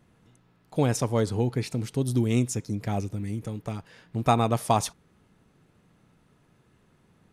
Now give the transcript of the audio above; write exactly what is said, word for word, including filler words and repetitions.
com essa voz rouca, estamos todos doentes aqui em casa também, então tá, não tá nada fácil.